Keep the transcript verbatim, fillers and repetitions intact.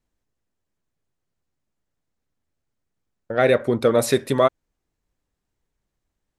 Magari appunto è una settimana.